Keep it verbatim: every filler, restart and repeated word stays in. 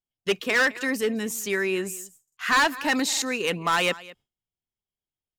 the characters in this series have chemistry, in my opinion.